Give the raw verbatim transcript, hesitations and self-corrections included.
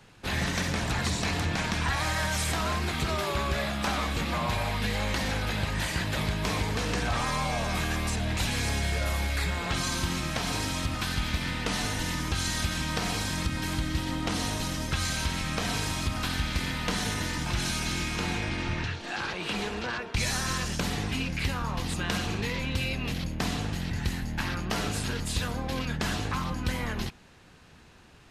Tone